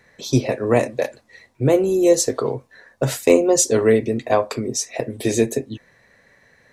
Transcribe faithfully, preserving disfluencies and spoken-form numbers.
He had read that, many years ago, a famous Arabian alchemist had visited Europe.